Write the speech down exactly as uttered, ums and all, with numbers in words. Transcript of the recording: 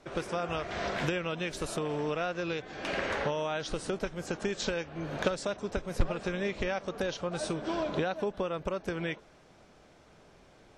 Stvarno divno od njih što su uradili. Ovaj, što se utakmice tiče, kao i svaka utakmica protiv njih je jako teško, oni su jako uporan protivnik.